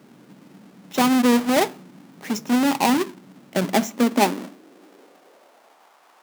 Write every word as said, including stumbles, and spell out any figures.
Zhang Wehe, Christina Ong, and Esther Tan.